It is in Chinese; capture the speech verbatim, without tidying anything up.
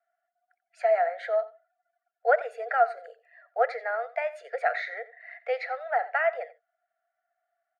萧亚文说，我得先告诉你，我只能待几个小时，得乘晚八点。